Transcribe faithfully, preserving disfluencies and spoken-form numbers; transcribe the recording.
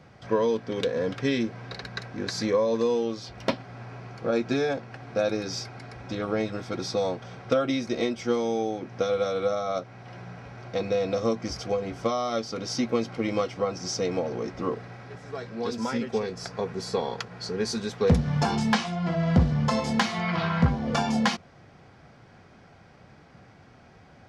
scroll through the M P, you'll see all those right there. That is the arrangement for the song. thirty is the intro, da da da da, and then the hook is twenty-five. So the sequence pretty much runs the same all the way through. This is like one just sequence change of the song. So this is just play.